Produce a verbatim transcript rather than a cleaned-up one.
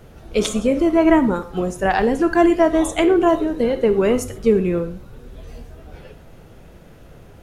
El siguiente diagrama muestra a las localidades en un radio de de West Union.